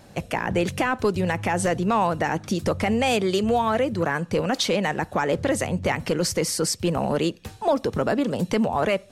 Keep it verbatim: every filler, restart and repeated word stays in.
Accade. Il capo di una casa di moda, Tito Cannelli, muore durante una cena alla quale è presente anche lo stesso Spinori. Molto probabilmente muore